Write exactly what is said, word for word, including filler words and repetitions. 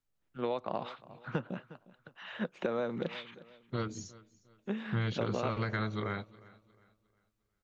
الواقعة. تمام ماشي. بس ماشي، يلا. أسألك أنا سؤال.